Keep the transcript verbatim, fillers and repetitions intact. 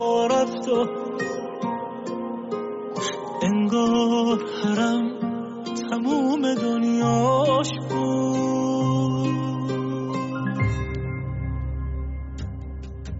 رفت و انگار حرم تموم دنیاش بود.